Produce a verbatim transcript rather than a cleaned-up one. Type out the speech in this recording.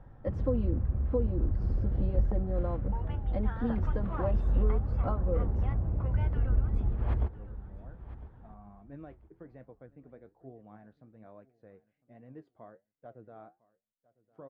It's for you, for you, Sophia, send your love. And please don't press roads over it. Um, and like, for example, if I think of like a cool line or something, I like to say, and in this part, dot dot dot,